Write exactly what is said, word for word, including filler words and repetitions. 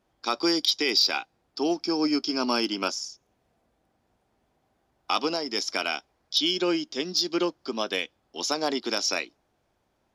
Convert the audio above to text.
各駅停車、東京行きが参ります。危ないですから、黄色い点字ブロックまでお下がりください。